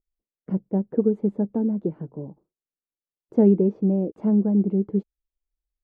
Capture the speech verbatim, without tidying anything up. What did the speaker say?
각각 그곳에서 떠나게 하고 저희 대신에 장관들을 두시